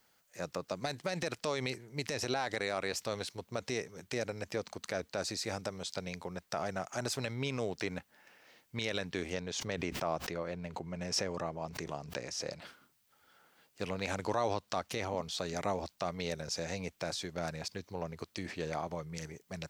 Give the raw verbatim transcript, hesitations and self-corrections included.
Ja tota, mä, en, mä en tiedä, toimi, miten se lääkäriarjessa toimisi, mutta mä tie, tiedän, että jotkut käyttää siis ihan tämmöistä, niin kuin, että aina, aina semmoinen minuutin mielentyhjennysmeditaatio ennen kuin menee seuraavaan tilanteeseen, jolloin ihan niin kuin rauhoittaa kehonsa ja rauhoittaa mielensä ja hengittää syvään, ja nyt mulla on niin kuin tyhjä ja avoin mieli mennä